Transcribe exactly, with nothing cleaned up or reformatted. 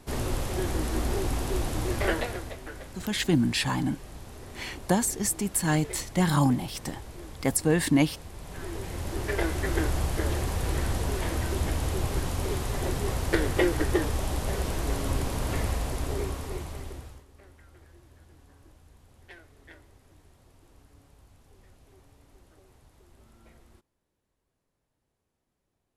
zu verschwimmen scheinen. Das ist die Zeit der Rauhnächte, der zwölf Nächte.